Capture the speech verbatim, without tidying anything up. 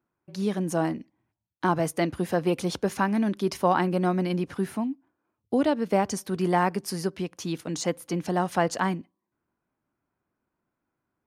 reagieren sollen. Aber ist dein Prüfer wirklich befangen und geht voreingenommen in die Prüfung? Oder bewertest du die Lage zu subjektiv und schätzt den Verlauf falsch ein?